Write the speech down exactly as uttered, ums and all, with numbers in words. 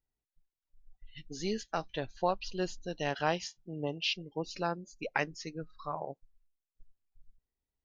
Sie ist auf der Forbes-Liste der reichsten Menschen Russlands die einzige Frau.